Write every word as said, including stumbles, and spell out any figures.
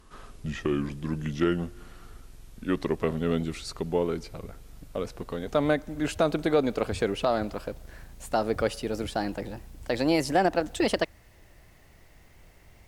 Dzisiaj już drugi dzień. Jutro pewnie będzie wszystko boleć, ale, ale spokojnie. Tam jak już w tamtym tygodniu trochę się ruszałem, trochę stawy, kości rozruszałem, także, także nie jest źle, naprawdę czuję się tak